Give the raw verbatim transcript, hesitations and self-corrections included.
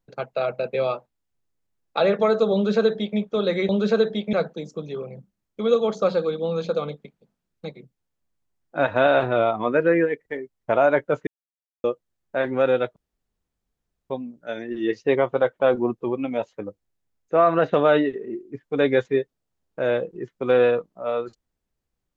ঠাট্টা আড্ডা দেওয়া। আর এরপরে তো বন্ধুদের সাথে পিকনিক তো লেগেই, বন্ধুদের সাথে পিকনিক থাকতো স্কুল জীবনে। তুমি তো করছো আশা করি বন্ধুদের সাথে অনেক পিকনিক, নাকি? আহ, হ্যাঁ হ্যাঁ, আমাদের ওই ওই খে- খেলার একটা ছিল একবার এরকম। আহ, এশিয়া কাপের একটা গুরুত্বপূর্ণ ম্যাচ ছিল। তো আমরা সবাই স্কুলে গেছি। আহ, স্কুলে